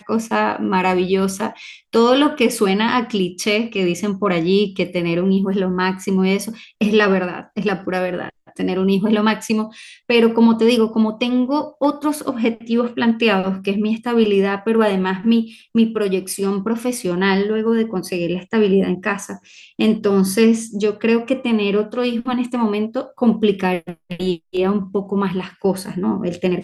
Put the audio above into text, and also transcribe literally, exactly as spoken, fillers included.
cosa maravillosa. Todo lo que suena a cliché que dicen por allí, que tener un hijo es lo máximo y eso, es la verdad, es la pura verdad. Tener un hijo es lo máximo, pero como te digo, como tengo otros objetivos planteados, que es mi estabilidad, pero además mi, mi proyección profesional luego de conseguir la estabilidad en casa, entonces yo creo que tener otro hijo en este momento complicaría un poco más las cosas, ¿no? El tener